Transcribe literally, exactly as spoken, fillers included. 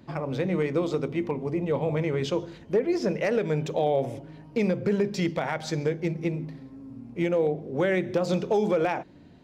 Harams anyway, those are the people within your home anyway. So there is an element of inability perhaps in the in, in you know, where it doesn't overlap.